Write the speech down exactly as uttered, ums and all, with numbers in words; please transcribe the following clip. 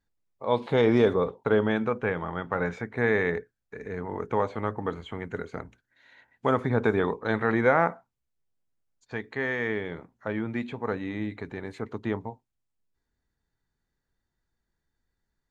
Ok, Diego, tremendo tema. Me parece que eh, esto va a ser una conversación interesante. Bueno, fíjate, Diego, en realidad sé que hay un dicho por allí que tiene cierto tiempo.